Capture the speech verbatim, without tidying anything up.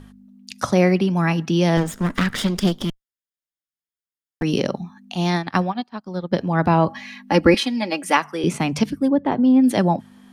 clarity, more ideas, more action taking for you. And I want to talk a little bit more about vibration and exactly scientifically what that means. I won't